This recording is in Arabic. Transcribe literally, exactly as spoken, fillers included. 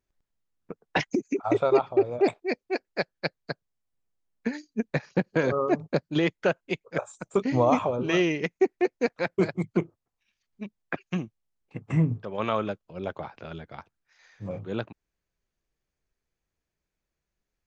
عشان احمد يعني. آه، ليه طيب؟ اسمه احمد بقى. ليه؟ طب انا اقول لك اقول لك واحده اقول لك واحده ماشي. بيقول لك